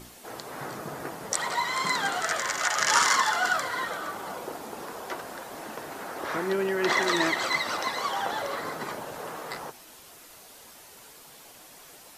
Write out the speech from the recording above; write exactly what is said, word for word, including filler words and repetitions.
Tell me when you're ready for the next.